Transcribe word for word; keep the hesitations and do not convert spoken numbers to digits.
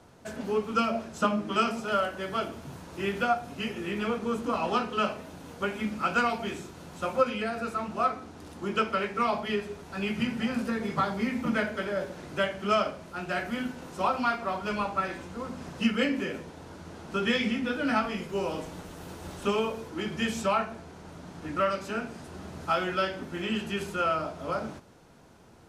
To go to the some club's uh, table. He, the, he, he never goes to our club, but in other office. Suppose he has uh, some work with the collector office, and if he feels that if I meet to that that clerk and that will solve my problem of my institute, he went there. So there he doesn't have an ego also. So with this short introduction, I would like to finish this uh, one.